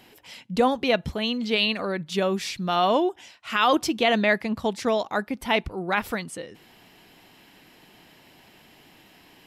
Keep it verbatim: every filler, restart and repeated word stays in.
Don't be a plain Jane or a Joe Schmo. How to get American cultural archetype references.